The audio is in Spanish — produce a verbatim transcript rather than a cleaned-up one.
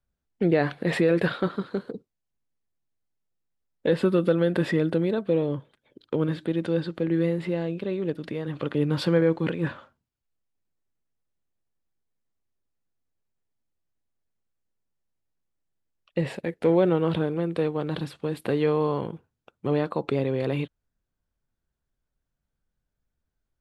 Ya, es cierto. Eso es totalmente cierto, mira, pero un espíritu de supervivencia increíble tú tienes, porque no se me había ocurrido. Exacto, bueno, no, realmente buena respuesta. Yo me voy a copiar y voy a elegir